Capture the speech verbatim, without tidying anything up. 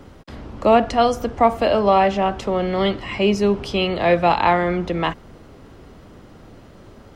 God tells the prophet Elijah to anoint Hazael king over Aram Damascus.